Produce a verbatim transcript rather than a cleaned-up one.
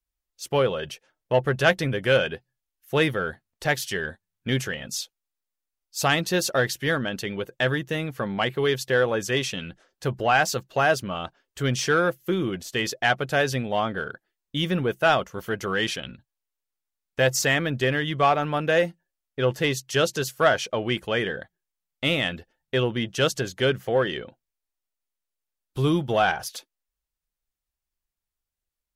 Spoilage, while protecting the good, flavor, texture, nutrients. Scientists are experimenting with everything from microwave sterilization to blasts of plasma to ensure food stays appetizing longer, even without refrigeration. That salmon dinner you bought on Monday? It'll taste just as fresh a week later. And it'll be just as good for you. Blue Blast.